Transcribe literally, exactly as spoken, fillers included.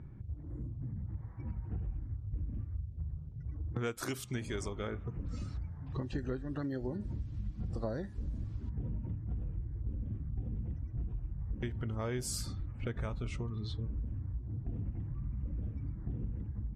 Der trifft nicht, ist auch geil. Kommt hier gleich unter mir rum. Drei. Ich bin heiß. Auf der Karte schon, das ist so.